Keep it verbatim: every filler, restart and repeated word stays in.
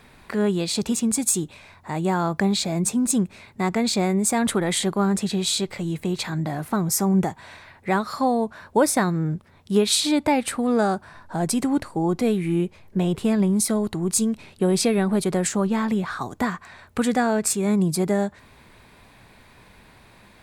歌也是提醒自己啊、呃，要跟神亲近。那跟神相处的时光其实是可以非常的放松的。然后我想也是带出了呃基督徒对于每天灵修读经，有一些人会觉得说压力好大，不知道启恩你觉得